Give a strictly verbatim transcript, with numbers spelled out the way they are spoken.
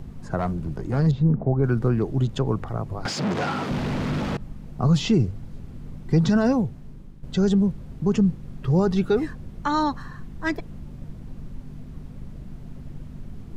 사람들도 연신 고개를 돌려 우리 쪽을 바라보았습니다. 아가씨, 괜찮아요? 제가 좀 뭐 뭐 좀 도와드릴까요? 아, 아니